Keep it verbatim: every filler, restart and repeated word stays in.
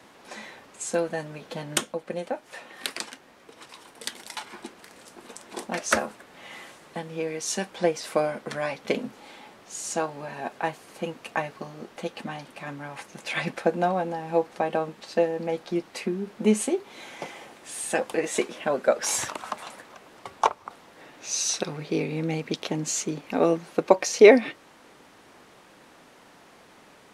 So then we can open it up like so, and here is a place for writing. So uh, I think I will take my camera off the tripod now, and I hope I don't uh, make you too dizzy. So let's see how it goes. So here you maybe can see all the box here.